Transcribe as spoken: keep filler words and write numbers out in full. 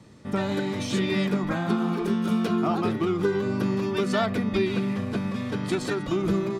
Shade around, I'm as blue as I can be, just as blue.